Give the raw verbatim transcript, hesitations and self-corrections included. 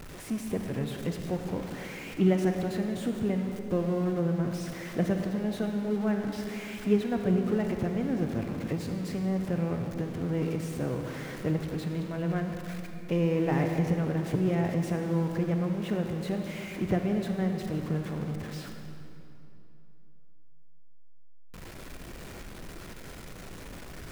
existe, pero es, es poco. Y las actuaciones suplen todo lo demás. Las actuaciones son muy buenas y es una película que también es de terror. Es un cine de terror dentro de esto del expresionismo alemán. Eh, la escenografía es algo que llama mucho la atención y también es una de mis películas favoritas.